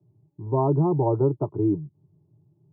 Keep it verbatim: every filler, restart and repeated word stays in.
Wagh border تقریب